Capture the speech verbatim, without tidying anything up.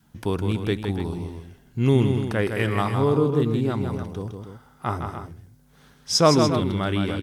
por ni pecului, nunc cae en la horo de nia morto. Amen. Saluton Maria,